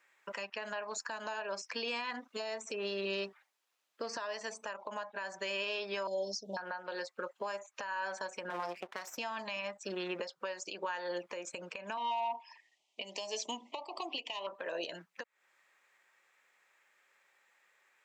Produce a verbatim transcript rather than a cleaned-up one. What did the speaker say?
porque hay que andar buscando a los clientes y tú sabes estar como atrás de ellos, mandándoles propuestas, haciendo modificaciones y después igual te dicen que no. Entonces un poco complicado, pero bien.